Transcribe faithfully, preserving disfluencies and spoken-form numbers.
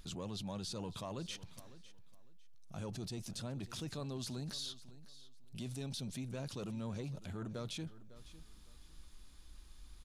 as well as Monticello College. I hope you'll take the time to click on those links, give them some feedback, let them know, hey, I heard about you.